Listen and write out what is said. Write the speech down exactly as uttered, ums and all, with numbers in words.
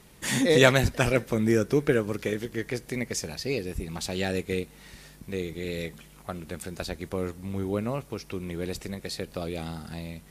Eh, ya me has respondido tú, pero porque es que tiene que ser así. Es decir, más allá de que, de que cuando te enfrentas a equipos muy buenos, pues tus niveles tienen que ser todavía eh,